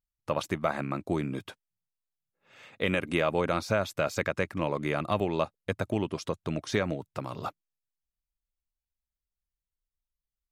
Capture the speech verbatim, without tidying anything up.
huomattavasti vähemmän kuin nyt. Energiaa voidaan säästää sekä teknologian avulla että kulutustottumuksia muuttamalla.